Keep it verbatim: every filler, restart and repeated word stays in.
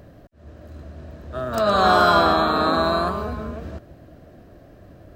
Aww.